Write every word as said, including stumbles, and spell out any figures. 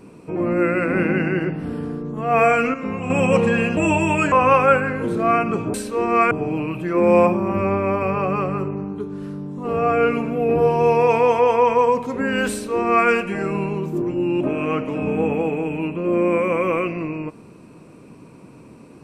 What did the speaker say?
way, and look into your eyes and hold your hand. I'll walk beside you through the golden